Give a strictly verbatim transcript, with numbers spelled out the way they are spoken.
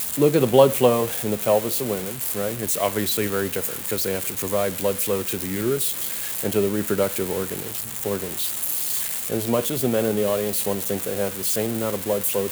Look at the blood flow in the pelvis of women, right? It's obviously very different because they have to provide blood flow to the uterus and to the reproductive organs. organs. And as much as the men in the audience want to think they have the same amount of blood flow